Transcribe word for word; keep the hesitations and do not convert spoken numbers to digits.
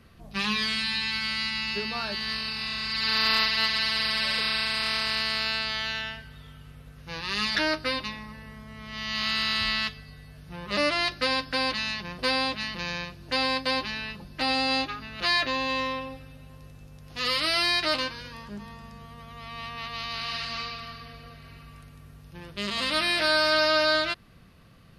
Too much.